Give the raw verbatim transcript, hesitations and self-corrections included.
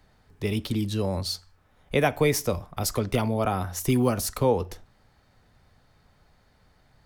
di Ricky Lee Jones. E da questo ascoltiamo ora Stewart's Coat.